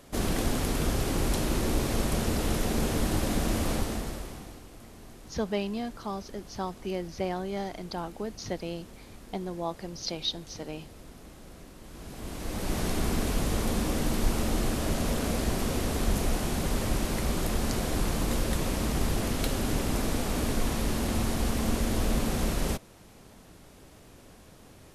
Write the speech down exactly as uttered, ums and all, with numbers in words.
Sylvania calls itself the Azalea and Dogwood City and the Welcome Station City.